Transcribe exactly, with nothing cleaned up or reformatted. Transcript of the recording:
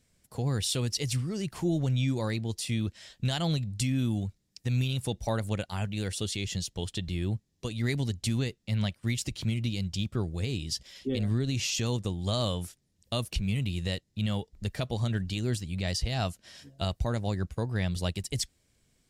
Of course. So it's it's really cool when you are able to not only do the meaningful part of what an auto dealer association is supposed to do, but you're able to do it and like reach the community in deeper ways yeah. and really show the love of community that, you know, the couple hundred dealers that you guys have, uh, part of all your programs, like it's it's